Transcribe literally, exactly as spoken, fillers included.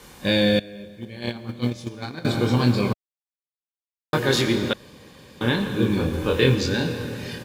Eh, primer amb Antoni Siurana, després amb Àngel Roig. Quasi vint anys, eh? De temps, eh?